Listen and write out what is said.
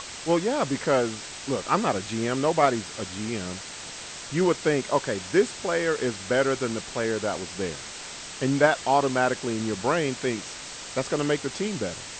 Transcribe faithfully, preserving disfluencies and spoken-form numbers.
Well, yeah, because look, I'm not a G M. Nobody's a G M. You would think, okay, this player is better than the player that was there. And that automatically in your brain thinks that's going to make the team better.